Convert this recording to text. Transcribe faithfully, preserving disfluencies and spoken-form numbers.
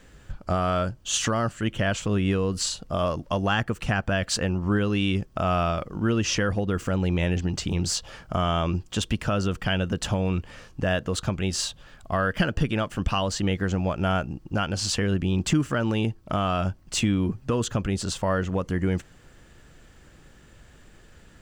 Uh, strong free cash flow yields, uh, a lack of CapEx, and really, uh, really shareholder-friendly management teams. Um, just because of kind of the tone that those companies are kind of picking up from policymakers and whatnot, not necessarily being too friendly uh, to those companies as far as what they're doing.